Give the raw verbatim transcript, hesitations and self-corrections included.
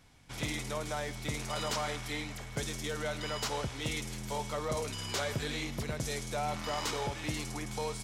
Eat no knife thing, I know my thing. Vegetarian, me no cut meat. Fuck around, life delete. We no take talk from no beak. We post